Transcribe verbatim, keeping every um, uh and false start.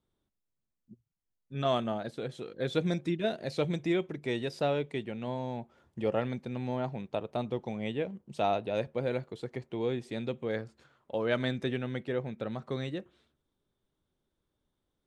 No, no, eso, eso, eso es mentira, eso es mentira porque ella sabe que yo no, yo realmente no me voy a juntar tanto con ella. O sea, ya después de las cosas que estuvo diciendo, pues obviamente yo no me quiero juntar más con ella.